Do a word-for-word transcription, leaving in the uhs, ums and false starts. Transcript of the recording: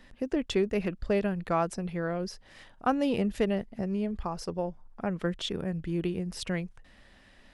Hitherto they had played on gods and heroes, on the infinite and the impossible, on virtue and beauty and strength.